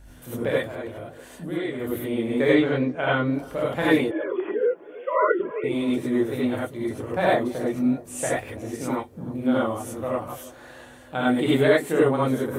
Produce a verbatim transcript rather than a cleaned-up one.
for the bit paper, really everything you need. They even um, put a penny there with you. You need to do the thing you have to do to prepare, which takes seconds. It's not no arts and crafts. Um, they give you extra ones of